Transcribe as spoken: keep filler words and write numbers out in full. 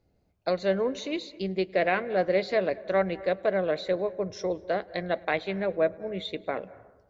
Els anuncis indicaran l'adreça electrònica per a la seua consulta en la pàgina web municipal.